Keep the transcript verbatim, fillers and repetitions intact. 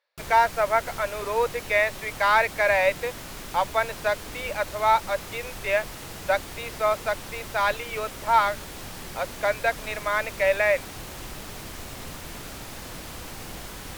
हुनका सभक अनुरोधकेँ स्वीकार करैत अपन शक्ति अथवा अचिन्त्य शक्तिसँ शक्तिशाली योद्धाक स्कंदक निर्माण कयलनि।